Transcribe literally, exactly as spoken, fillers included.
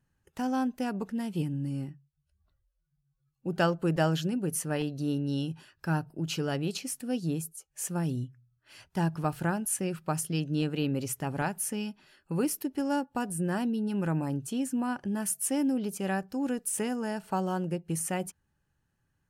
Таланты обыкновенные. У толпы должны быть свои гении, как у человечества есть свои. Так во Франции в последнее время реставрации выступила под знаменем романтизма на сцену литературы целая фаланга писателей.